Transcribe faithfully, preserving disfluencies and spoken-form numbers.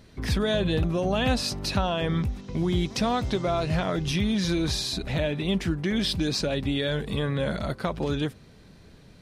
Thread, and the last time we talked about how Jesus had introduced this idea in a, a couple of different